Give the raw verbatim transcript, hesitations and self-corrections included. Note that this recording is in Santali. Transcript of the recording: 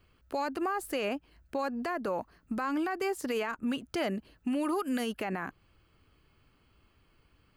ᱯᱚᱫᱽᱢᱟ ᱥᱮ ᱯᱚᱫᱽᱫᱟ ᱫᱚ ᱵᱟᱝᱞᱟᱫᱮᱥ ᱨᱮᱭᱟᱜ ᱢᱤᱫᱴᱟᱝ ᱢᱩᱬᱩᱫ ᱱᱟᱹᱭ ᱠᱟᱱᱟ ᱾